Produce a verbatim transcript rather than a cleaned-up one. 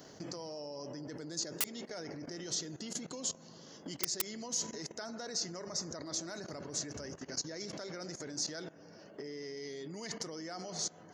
de independencia técnica, de criterios científicos y que seguimos estándares y normas internacionales para producir estadísticas. Y ahí está el gran diferencial eh, nuestro, digamos,